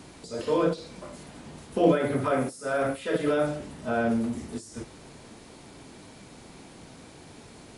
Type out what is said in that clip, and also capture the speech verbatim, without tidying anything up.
So they call it. Four main components there. Scheduler um, is the